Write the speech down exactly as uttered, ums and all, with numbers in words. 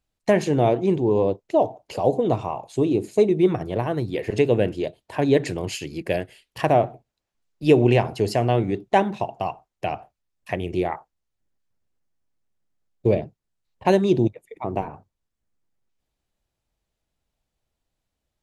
但是呢，印度调调控的好，所以菲律宾马尼拉呢也是这个问题，它也只能使一根，它的业务量就相当于单跑道的排名第二，对，它的密度也非常大。